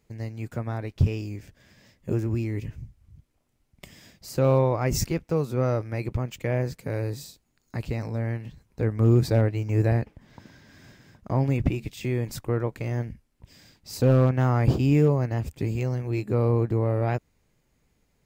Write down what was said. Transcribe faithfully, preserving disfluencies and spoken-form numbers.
and then you come out a cave. It was weird. So I skipped those uh, Mega Punch guys because I can't learn their moves. I already knew that. Only Pikachu and Squirtle can. So now I heal, and after healing we go to our rival.